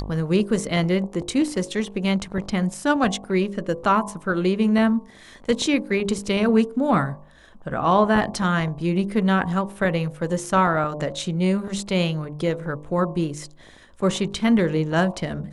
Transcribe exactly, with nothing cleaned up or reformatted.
When the week was ended, the two sisters began to pretend so much grief at the thoughts of her leaving them that she agreed to stay a week more. But all that time, Beauty could not help fretting for the sorrow that she knew her staying would give her poor Beast, for she tenderly loved him